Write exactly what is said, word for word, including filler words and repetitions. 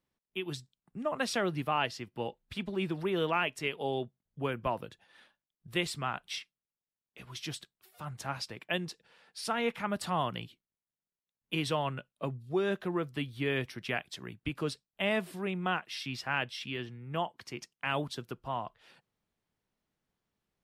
it was not necessarily divisive, but people either really liked it or weren't bothered. This match, it was just fantastic. And Saya Kamitani is on a Worker of the Year trajectory because every match she's had, she has knocked it out of the park.